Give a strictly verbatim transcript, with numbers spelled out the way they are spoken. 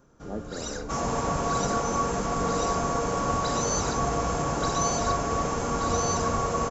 Like that.